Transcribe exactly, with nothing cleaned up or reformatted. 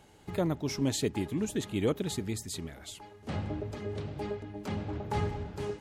Να ακούσουμε σε τίτλους τις κυριότερες ειδήσεις της ημέρας.